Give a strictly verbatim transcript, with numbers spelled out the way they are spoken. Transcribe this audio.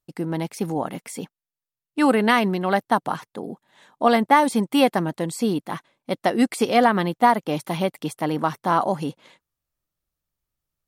kymmeneksi vuodeksi. Juuri näin minulle tapahtuu. Olen täysin tietämätön siitä, että yksi elämäni tärkeistä hetkistä livahtaa ohi,